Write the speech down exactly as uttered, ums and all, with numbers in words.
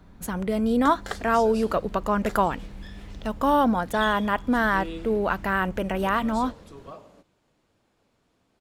สามเดือนนี้เนาะเราอยู่กับอุปกรณ์ไปก่อนแล้วก็หมอจะนัดมาดูอาการเป็นระยะเนาะ